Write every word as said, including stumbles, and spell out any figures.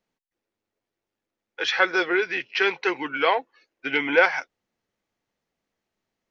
Acḥal d abrid yeččan tagella d lemleḥ.